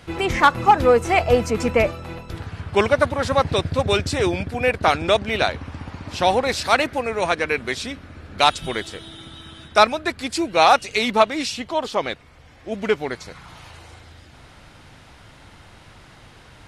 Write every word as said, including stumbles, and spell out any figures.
স্বাক্ষর রয়েছে এই চিঠিতে। কলকাতা পুরসভার তথ্য বলছে উমপুনের তাণ্ডব লীলায় শহরে সাড়ে পনেরো হাজারের বেশি গাছ পড়েছে। তার মধ্যে কিছু গাছ এইভাবেই শিকড় সমেত উবড়ে পড়েছে।